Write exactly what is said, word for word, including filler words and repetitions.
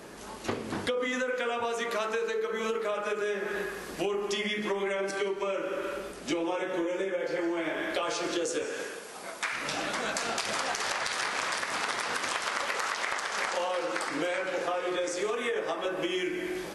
कभी इधर कलाबाजी खाते थे, कभी उधर खाते थे। वो टीवी प्रोग्राम्स के ऊपर जो हमारे कुरेले बैठे हुए हैं काशिफ जैसे, और महर बुखारी जैसी, और ये हामिद मीर